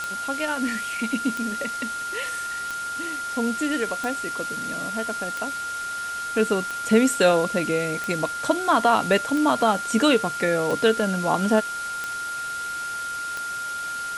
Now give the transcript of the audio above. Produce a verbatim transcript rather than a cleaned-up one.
파괴하는 게임인데 정치질을 막 할 수 있거든요. 살짝살짝. 그래서 재밌어요. 되게 그게 막 턴마다 매 턴마다 직업이 바뀌어요. 어떨 때는 뭐 암살